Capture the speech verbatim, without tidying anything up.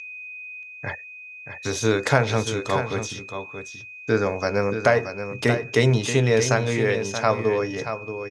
哎哎，只是看上去高科技，这种反正待给给你训练三个月，你差不多也